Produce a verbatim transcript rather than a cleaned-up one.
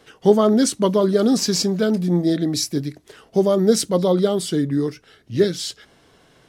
Hovhannes Badalyan'ın sesinden dinleyelim istedik. Hovhannes Badalyan söylüyor. Yes,